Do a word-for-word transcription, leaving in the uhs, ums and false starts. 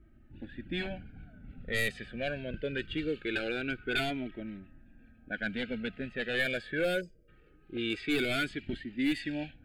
Positivo. Eh, se sumaron un montón de chicos que la verdad no esperábamos con la cantidad de competencia que había en la ciudad. Y sí, el balance es positivísimo.